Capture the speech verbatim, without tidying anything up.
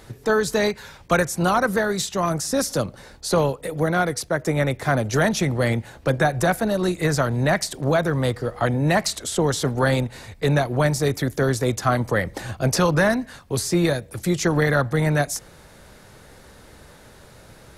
Thursday, but it's not a very strong system, so we're not expecting any kind of drenching rain, but that definitely is our next weather maker, our next source of rain in that Wednesday through Thursday time frame. Until then, we'll see uh, the future radar bringing that